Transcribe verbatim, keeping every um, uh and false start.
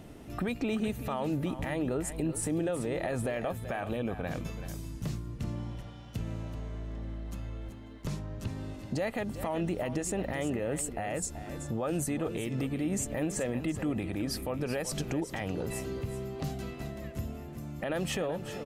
Quickly he found the angles in similar way as that of parallelogram. Jack had found the adjacent angles as one hundred eight degrees and seventy-two degrees for the rest two angles. And I'm sure